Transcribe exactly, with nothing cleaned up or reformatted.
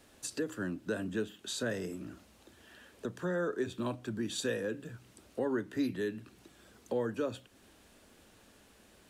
It's different than just saying. The prayer is not to be said or repeated or just